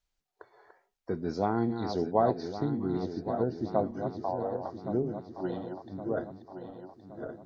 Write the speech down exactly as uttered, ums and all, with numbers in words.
The design is a white stingray with vertical details of blue, green, and red.